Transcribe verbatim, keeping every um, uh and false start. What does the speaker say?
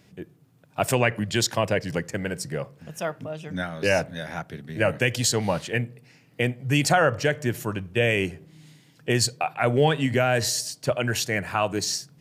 It, I feel like we just contacted you like ten minutes ago. It's our pleasure. No, was, yeah. yeah, happy to be yeah, here. Thank you so much. And and the entire objective for today is I want you guys to understand how this